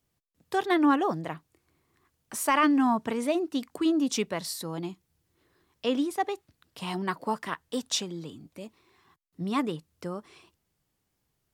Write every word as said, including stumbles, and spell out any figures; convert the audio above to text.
Tornano a Londra. Saranno presenti quindici persone. Elizabeth, che è una cuoca eccellente, mi ha detto